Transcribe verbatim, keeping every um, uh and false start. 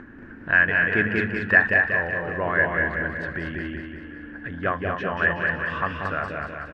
And in Gimli's death of Orion was meant to be a young giant hunter